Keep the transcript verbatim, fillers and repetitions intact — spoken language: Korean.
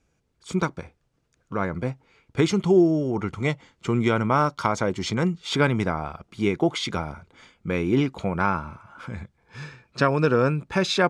순탁배, 라이언배, 베이션토를 통해 존귀한 음악 가사해 주시는 시간입니다. 비의 곡 시간, 매일 코나. 자, 오늘은 패샤